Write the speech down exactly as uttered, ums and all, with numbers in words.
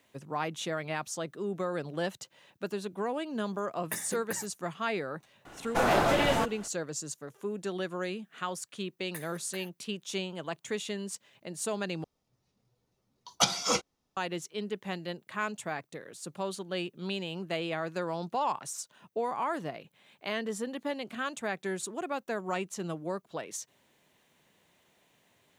with ride-sharing apps like Uber and Lyft, but there's a growing number of services for hire through including services for food delivery, housekeeping, nursing, teaching, electricians, and so many more. As independent contractors, supposedly meaning they are their own boss. Or are they? And as independent contractors, what about their rights in the workplace?